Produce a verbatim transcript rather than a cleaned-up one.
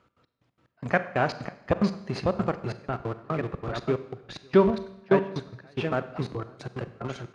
En cap cas, cap participat en participat en l'aprovació joves joves que hagin participat en programes anteriors.